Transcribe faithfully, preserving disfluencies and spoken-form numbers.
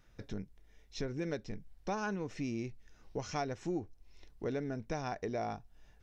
شرذمة طعنوا فيه وخالفوه، ولما انتهى إلى